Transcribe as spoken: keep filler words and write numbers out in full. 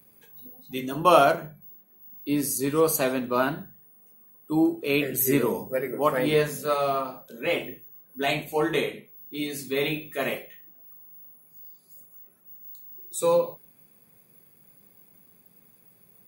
The number is zero seven one two eight zero. Very good. What Fine. he has uh, read blindfolded is very correct. So